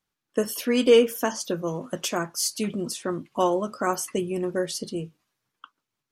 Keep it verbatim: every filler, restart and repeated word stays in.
The three-day festival attracts students from all across the university.